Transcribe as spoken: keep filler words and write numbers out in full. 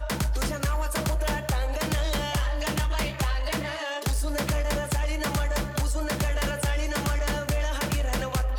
तुझ्या नावाचा पुतळा टांगण टांगण बाई टांगण पुसून कडर चाळीन मड पुसून कडर चाळीन मड वेळ हा गिरण वागत